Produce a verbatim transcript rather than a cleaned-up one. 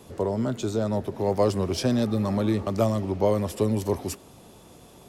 Парламент, че взе едно такова важно решение да намали данък добавена стойност върху